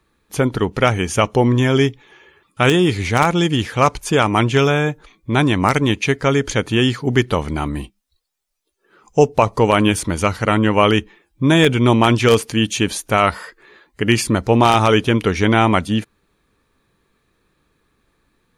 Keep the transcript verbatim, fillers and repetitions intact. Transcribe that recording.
centru Prahy zapomněli a jejich žárliví chlapci a manželé na ně marně čekali před jejich ubytovnami. Opakovaně jsme zachraňovali nejedno manželství či vztah, když jsme pomáhali těmto ženám a dívkám